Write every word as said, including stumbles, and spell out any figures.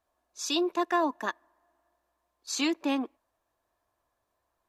新高岡終点。